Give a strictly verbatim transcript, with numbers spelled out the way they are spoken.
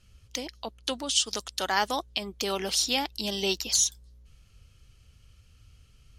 Obtuvo su doctorado en teología y en leyes.